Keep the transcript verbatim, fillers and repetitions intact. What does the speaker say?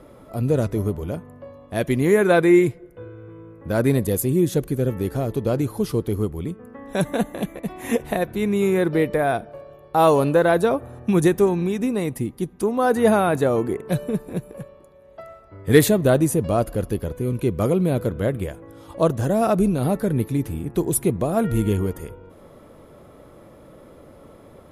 अंदर आते हुए बोला, हैप्पी न्यू ईयर दादी। दादी ने जैसे ही ऋषभ की तरफ देखा तो दादी खुश होते हुए बोली, हैप्पी न्यू ईयर बेटा, आओ अंदर आ जाओ, मुझे तो उम्मीद ही नहीं थी कि तुम आज यहां आ जाओगे। ऋषभ दादी से बात करते करते उनके बगल में आकर बैठ गया और धरा अभी नहाकर निकली थी तो उसके बाल भीगे हुए थे।